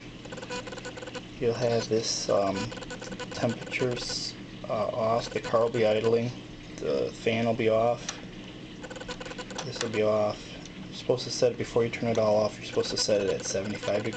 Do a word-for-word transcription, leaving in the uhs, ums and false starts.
you'll have this um, temperatures uh, off. The car will be idling. The fan will be off. This will be off. You're supposed to set it before you turn it all off. You're supposed to set it at seventy-five degrees.